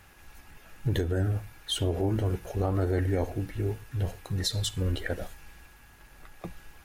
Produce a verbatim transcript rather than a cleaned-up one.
De même, son rôle dans le programme a valu à Rubio une reconnaissance mondiale.